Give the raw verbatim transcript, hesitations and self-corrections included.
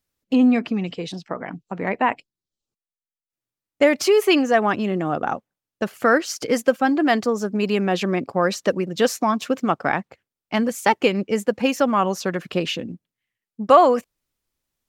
in your communications program. I'll be right back. There are two things I want you to know about. The first is the Fundamentals of Media Measurement course that we just launched with Muckrack. And the second is the P E S O Model certification. Both